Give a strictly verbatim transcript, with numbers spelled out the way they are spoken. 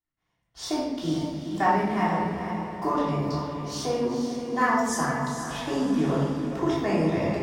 Llyncu, Felinheli, Gwrhyd, Lliw, Nawlsant, Rheibiwr, Pwllmeurig,